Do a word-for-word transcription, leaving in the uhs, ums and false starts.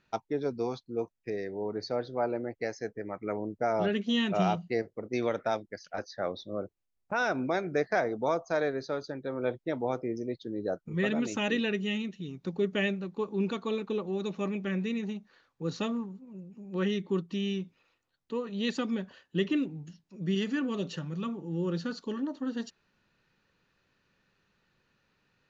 आपके जो दोस्त लोग थे वो रिसर्च वाले में कैसे थे, मतलब उनका लड़कियां अ, थी। आपके प्रति वर्ताव कैसा? अच्छा, उसमें और- हाँ, मैंने देखा है कि बहुत सारे रिसर्च सेंटर में लड़कियां बहुत इजीली चुनी जाती हैं, मेरे पता में नहीं सारी क्यों। लड़कियां ही थी, तो कोई पहन तो कोई उनका कलर कलर वो तो फॉर्मल पहनती ही नहीं थी। वो सब वही कुर्ती, तो ये सब में। लेकिन बिहेवियर बहुत अच्छा, मतलब वो रिसर्च स्कॉलर ना थोड़े से